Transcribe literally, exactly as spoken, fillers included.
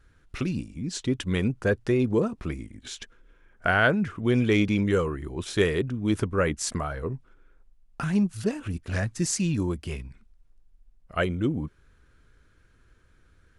Pleased, it meant that they were pleased. And when Lady Muriel said, with a bright smile, "I'm very glad to see you again," I knew